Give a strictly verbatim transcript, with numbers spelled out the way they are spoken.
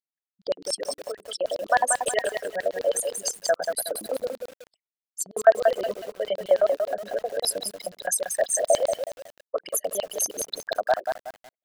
porque además era la primera vez que visitaba nuestro mundo. Sin embargo, le dio un poco de miedo a todas las personas que entrasen a hacerse, porque sabía que si les tocaba,